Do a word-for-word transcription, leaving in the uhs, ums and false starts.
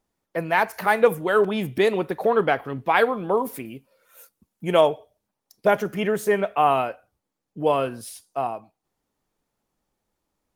And that's kind of where we've been with the cornerback room. Byron Murphy, you know, Patrick Peterson uh, was um,